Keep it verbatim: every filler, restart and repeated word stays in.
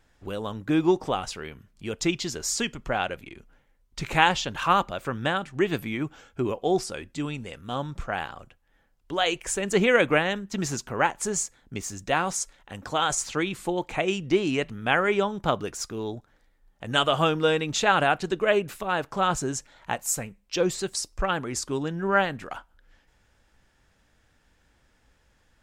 Well, on Google Classroom, your teachers are super proud of you. To Cash and Harper from Mount Riverview, who are also doing their mum proud. Blake sends a herogram to Missus Karatzis, Missus Dowse, and Class three four K D at Marryong Public School. Another home learning shout out to the grade five classes at Saint Joseph's Primary School in Narrandera.